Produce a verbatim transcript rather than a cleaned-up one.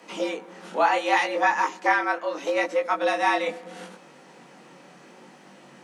وأن يعرف أحكام الأضحية قبل ذلك.